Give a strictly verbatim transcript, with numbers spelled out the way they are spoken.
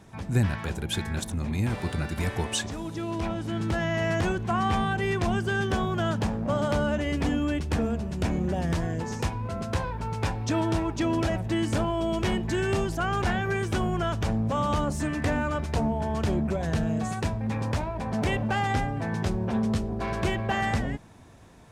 δεν απέτρεψε την αστυνομία από το να τη διακόψει.